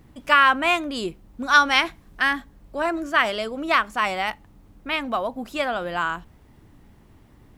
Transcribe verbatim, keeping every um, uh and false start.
กาแม่งดิมึงเอาไหมอ่ะกูให้มึงใส่เลยกูไม่อยากใส่แล้วแม่งบอกว่ากูเครียดตลอดเวลา